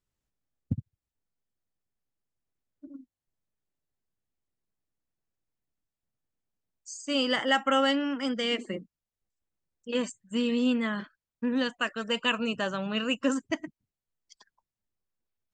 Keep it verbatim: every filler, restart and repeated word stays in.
Sí, la, la probé en, en D F y es divina. Los tacos de carnitas son muy ricos.